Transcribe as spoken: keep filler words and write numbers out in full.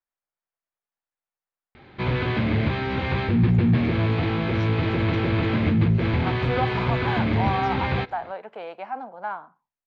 아 불러서 어 "안 됐다." 뭐 이렇게 얘기하는구나.